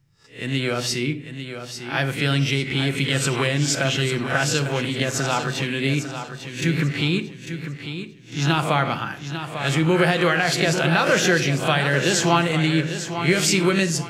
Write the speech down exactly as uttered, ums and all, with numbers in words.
in the U F C. In the U F C, I have a feeling J P, if he gets a win, especially impressive when he gets his opportunity to compete, to compete, he's not far behind. As we move ahead to our next guest, another surging fighter. This one in the U F C Women's